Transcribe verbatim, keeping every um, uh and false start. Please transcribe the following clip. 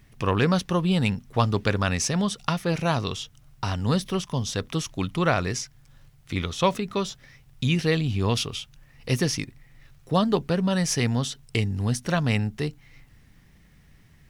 Problemas provienen cuando permanecemos aferrados a nuestros conceptos culturales, filosóficos y religiosos. Es decir, cuando permanecemos en nuestra mente